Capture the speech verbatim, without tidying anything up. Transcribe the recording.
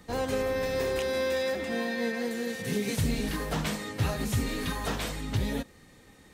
भीगी सी